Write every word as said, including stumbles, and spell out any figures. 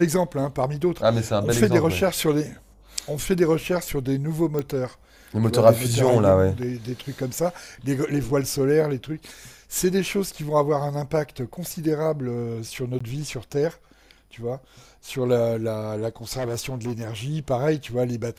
Exemple, hein, parmi d'autres. Ah, mais c'est un bel on fait exemple, des recherches ouais. sur les, on fait des recherches sur des nouveaux moteurs. Les moteurs à fusion, là, ouais. Des, des trucs comme ça, les, les voiles solaires, les trucs. C'est des choses qui vont avoir un impact considérable sur notre vie sur Terre, tu vois, sur la, la, la conservation de l'énergie. Pareil, tu vois, les bat-